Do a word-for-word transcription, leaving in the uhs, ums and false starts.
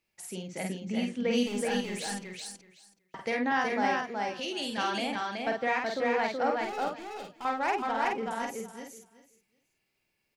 scenes, and these and ladies, ladies understand. They're not they're like, not like hating on it, on it, but they're actually, but they're actually like, okay, like, okay, all right, God, is this, is this